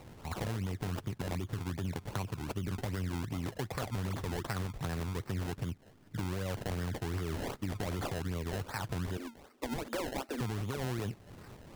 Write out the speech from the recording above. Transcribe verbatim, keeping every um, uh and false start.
How do we make ends meet then because we didn't get quantities? We've been plugging the, the oh crap moments of retirement plan and the things that can derail financially. These why this all, you know, it all happens. And, and what does happen? So there's literally an